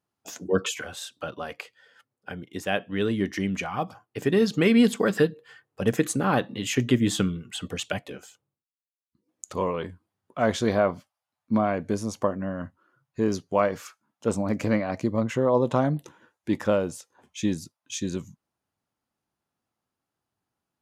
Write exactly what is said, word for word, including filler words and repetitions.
work stress, but like, I mean, is that really your dream job? If it is, maybe it's worth it. But if it's not, it should give you some some perspective. Totally. I actually have my business partner, his wife doesn't like getting acupuncture all the time because she's she's a